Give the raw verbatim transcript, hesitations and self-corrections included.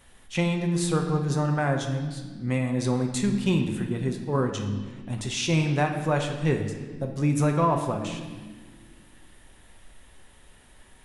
Chained in the circle of his own imaginings, man is only too keen to forget his origin and to shame that flesh of his that bleeds like all flesh.